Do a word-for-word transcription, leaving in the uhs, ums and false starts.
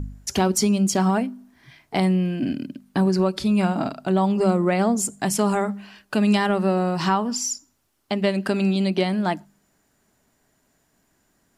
scouting in Tiaroy, and I was walking uh, along the rails. I saw her coming out of a house and then coming in again, like